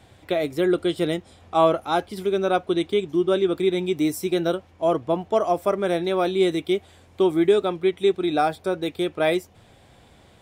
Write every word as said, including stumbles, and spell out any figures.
का exact location है। और आज की वीडियो के अंदर आपको देखिए एक दूध वाली बकरी रहेंगी देसी के अंदर और बम्पर ऑफर में रहने वाली है। देखिए तो वीडियो कम्प्लीटली पूरी लास्ट तक देखिए। प्राइस